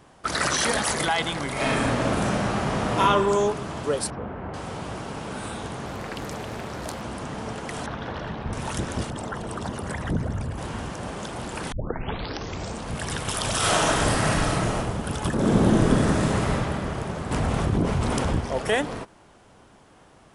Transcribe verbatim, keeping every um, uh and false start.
Just gliding with Arrow breaststroke. Okay?